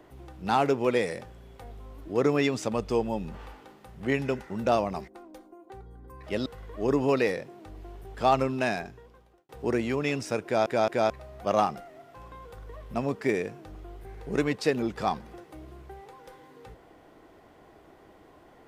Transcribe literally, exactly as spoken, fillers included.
நாடு போலே ஒருமையும் சமத்துவமும் மீண்டும் உண்டாவனம். எல் ஒருபோலே காணுன்ன ஒரு யூனியன் சர்க்கார் வரான். நமக்கு ஒருமிச்ச நிற்காம்.